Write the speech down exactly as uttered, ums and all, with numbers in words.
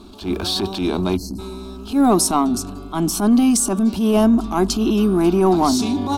A city, a nation. Hero Songs on Sunday, seven p m R T E Radio one.